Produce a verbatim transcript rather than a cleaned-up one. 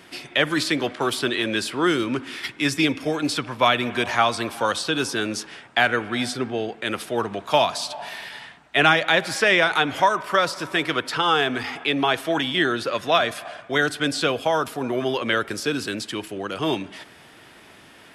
every single person in this room is the importance of providing good housing for our citizens at a reasonable and affordable cost. And I, I have to say, I'm hard-pressed to think of a time in my forty years of life where it's been so hard for normal American citizens to afford a home.